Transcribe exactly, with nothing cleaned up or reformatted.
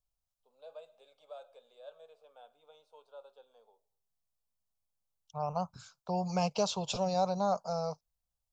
तुमने भाई दिल की बात कर ली यार मेरे से, मैं भी वही सोच रहा था चलने को। हाँ ना। तो मैं क्या सोच रहा हूँ यार, है ना,